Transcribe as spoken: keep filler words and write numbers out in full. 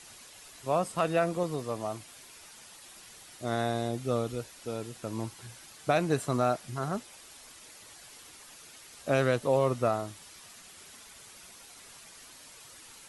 Valla salyangoz o zaman. Ee, doğru doğru tamam. Ben de sana Hı. Evet oradan.